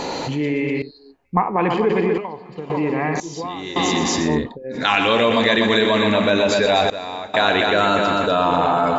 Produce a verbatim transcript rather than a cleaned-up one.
G- Ma vale pure per il rock, per dire, eh? Sì, Uguale, sì, sì. molte... Ah, loro magari volevano una bella serata carica, tutta